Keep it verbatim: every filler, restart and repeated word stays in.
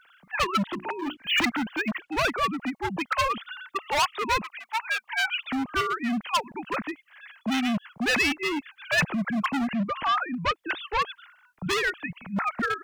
I would suppose she could think like other people because the thoughts of other people had passed through her in tolerable plenty, leaving many a phantom conclusion behind, but this was their thinking, not hers.